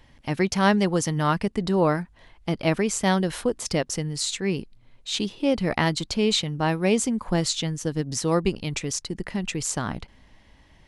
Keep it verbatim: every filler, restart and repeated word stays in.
Every time there was a knock at the door, at every sound of footsteps in the street, she hid her agitation by raising questions of absorbing interest to the countryside.